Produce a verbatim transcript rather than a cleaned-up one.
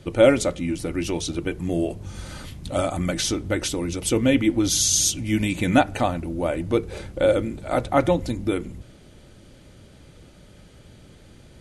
The parents had to use their resources a bit more uh, and make, make stories up. So maybe it was unique in that kind of way. But um, I, I don't think that